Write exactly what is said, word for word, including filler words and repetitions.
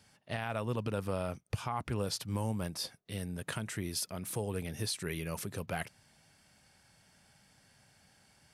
add a little bit of a populist moment in the country's unfolding in history. You know, if we go back